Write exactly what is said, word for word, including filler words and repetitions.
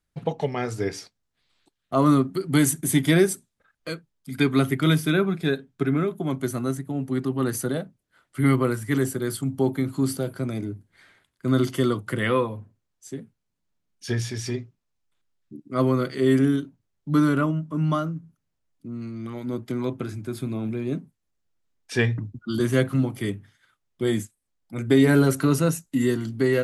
Un poco más de eso. Ah, bueno, pu- pues si quieres, eh, te platico la historia porque primero como empezando así como un poquito por la historia, porque me parece que la historia es un poco injusta con el, con el que lo creó, ¿sí? Sí, sí, sí. Ah, bueno, él, bueno, era un, un man, mm, no, no tengo presente su nombre bien. Sí. Él decía como que, pues, él veía las cosas y él veía